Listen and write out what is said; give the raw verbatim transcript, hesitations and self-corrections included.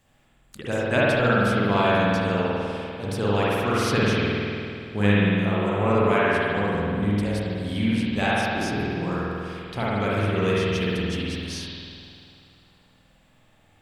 Yes. That, that term survived until until like first century, when uh, when one of the writers of the New Testament used that specific word, talking about his relationship to Jesus.